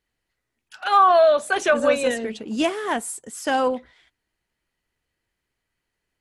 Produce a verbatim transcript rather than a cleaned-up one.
Oh, such a win. Yes. So